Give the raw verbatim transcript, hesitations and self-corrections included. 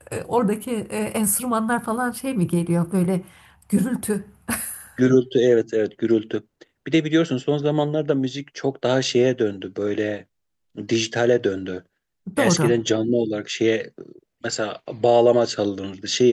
E, oradaki e, enstrümanlar falan şey mi geliyor böyle gürültü? Gürültü, evet evet, gürültü. Bir de biliyorsun son zamanlarda müzik çok daha şeye döndü, böyle dijitale döndü. Doğru. Eskiden canlı olarak şeye, mesela bağlama çalınırdı, şey